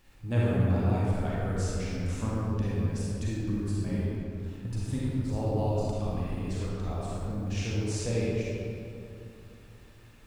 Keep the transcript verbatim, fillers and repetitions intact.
Never in my life had I heard such an infernal din as the two brutes made, and to think it was all lost upon the hideous reptiles for whom the show was staged.